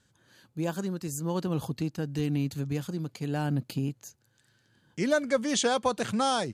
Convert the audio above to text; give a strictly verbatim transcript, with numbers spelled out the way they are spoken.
ביחד עם התזמורת המלכותית הדנית, וביחד עם הקהילה הענקית. אילן גביש היה פה טכנאי.